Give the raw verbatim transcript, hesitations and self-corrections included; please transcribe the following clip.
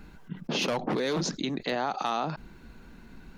Shock waves in air are